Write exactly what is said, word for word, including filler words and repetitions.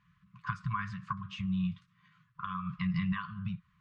customize it for what you need, um, and, and that will be